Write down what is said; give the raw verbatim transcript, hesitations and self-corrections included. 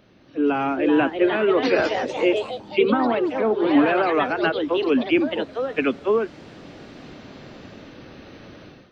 La, el lateral, o sea, eh, Simao ha entrado como le ha dado la gana todo el tiempo, pero todo el